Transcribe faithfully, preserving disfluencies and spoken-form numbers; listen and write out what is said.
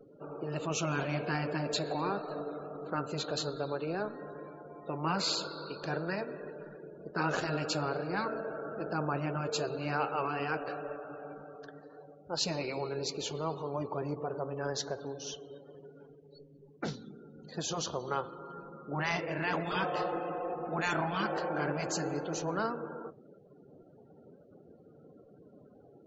Ildefonso Larrieta eta etxekoak, Franziska Santamaria, Tomas Ikarne, eta Angel Etxebarria, eta Mariano Etxandia abadeak. Hasia egun elizkizuna, jongoikoari parkamena eskatuz. Jesus jauna, gure erreguak, gure arruak garbitzen dituzuna,